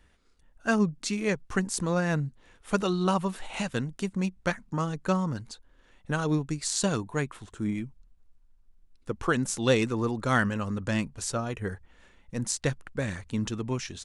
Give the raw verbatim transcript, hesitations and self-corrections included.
"Oh dear, Prince Milan, for the love of heaven, give me back my garment, and I will be so grateful to you." The prince laid the little garment on the bank beside her, and stepped back into the bushes.